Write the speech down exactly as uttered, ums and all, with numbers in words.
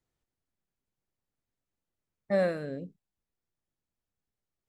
เออ